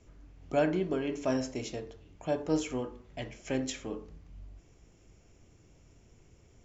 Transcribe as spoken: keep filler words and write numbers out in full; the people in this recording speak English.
Brani Marine Fire Station Cyprus Road and French Road